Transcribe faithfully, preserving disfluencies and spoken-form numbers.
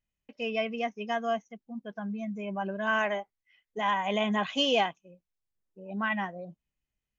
que ya habías llegado a ese punto también de valorar la, la energía que, que emana de,